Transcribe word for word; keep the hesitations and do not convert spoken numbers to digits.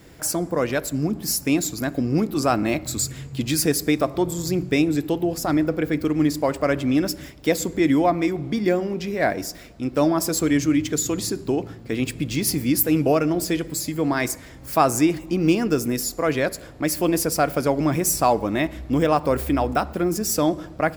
São projetos muito extensos, né, com muitos anexos, que diz respeito a todos os empenhos e todo o orçamento da Prefeitura Municipal de Pará de Minas, que é superior a meio bilhão de reais. Então, a assessoria jurídica solicitou que a gente pedisse vista, embora não seja possível mais fazer emendas nesses projetos, mas se for necessário fazer alguma ressalva, né, no relatório final da transição, para